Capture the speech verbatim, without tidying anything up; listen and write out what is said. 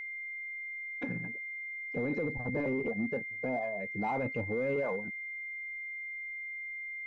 طب انت بتحبها ايه؟ يعني انت بتحبها تلعبها كهوايه ولا